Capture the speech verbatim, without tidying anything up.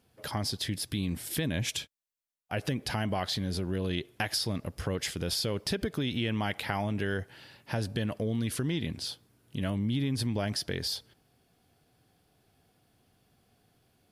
constitutes being finished, I think time boxing is a really excellent approach for this. So typically, Ian, my calendar has been only for meetings, you know, meetings in blank space.